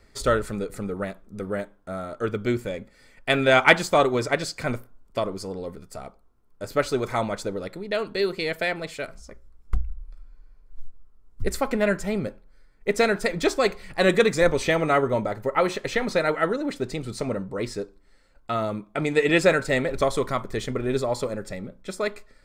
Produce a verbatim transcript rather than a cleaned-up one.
started from the from the rent the rent uh, or the Boo thing, and uh, I just thought it was I just kind of thought it was a little over the top, especially with how much they were like, we don't boo here, family show. It's like, it's fucking entertainment. It's entertainment. Just like, and a good example, Sham and I were going back and forth. I was Sham was saying, I, I really wish the teams would somewhat embrace it. Um, I mean, it is entertainment. It's also a competition, but it is also entertainment. Just like